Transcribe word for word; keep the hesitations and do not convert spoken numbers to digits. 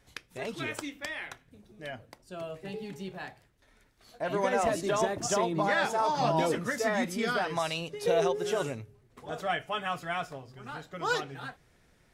Thank you. Classy fan. Yeah. So thank you, Deepak. Everyone else, don't, don't buy us alcohol. No. Instead, use that money to help the children. That's right. Funhouse are assholes. Just go to